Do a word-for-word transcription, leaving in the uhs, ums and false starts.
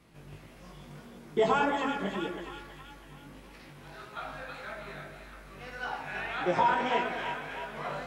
बिहार में भी घटी है। बिहार में